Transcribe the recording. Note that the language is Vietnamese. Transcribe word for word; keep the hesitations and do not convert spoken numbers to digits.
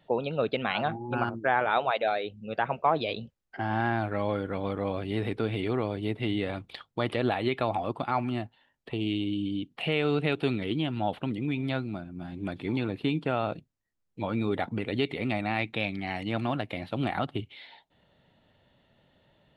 của những người trên mạng á, nhưng mà À, thật ra là ở ngoài đời người ta không có vậy. à rồi rồi rồi, vậy thì tôi hiểu rồi. Vậy thì à, quay trở lại với câu hỏi của ông nha. Thì theo theo tôi nghĩ nha, một trong những nguyên nhân mà mà mà kiểu như là khiến cho mọi người, đặc biệt là giới trẻ ngày nay càng ngày như ông nói là càng sống ảo, thì